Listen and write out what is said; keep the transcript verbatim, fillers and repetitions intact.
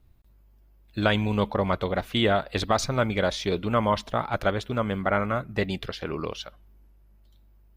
La immunocromatografia es basa en la migració d'una mostra a través d'una membrana de nitrocel·lulosa.